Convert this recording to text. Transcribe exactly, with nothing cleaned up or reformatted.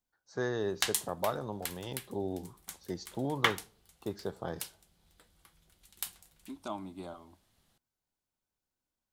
Você, você trabalha no momento? Você estuda? O que que você faz? Então, Miguel,